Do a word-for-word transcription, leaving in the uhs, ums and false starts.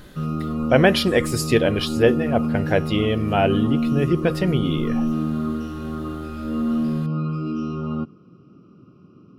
Beim Menschen existiert eine seltene Erbkrankheit, die maligne Hyperthermie.